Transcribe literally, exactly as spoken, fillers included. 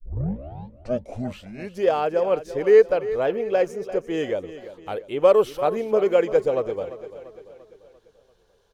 খুশি যে আজ আমার ছেলে তার ড্রাইভিং লাইসেন্সটা পেয়ে গেল আর এবারও স্বাধীনভাবে গাড়িটা চালাতে পারে।